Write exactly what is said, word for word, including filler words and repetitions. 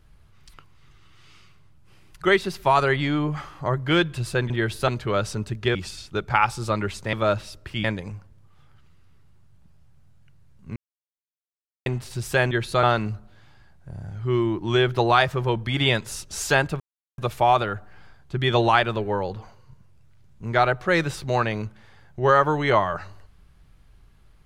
Gracious Father, you are good to send your Son to us and to give peace that passes understanding us peace. And to send your Son, uh, who lived a life of obedience, sent of the Father to be the light of the world. And God, I pray this morning, wherever we are,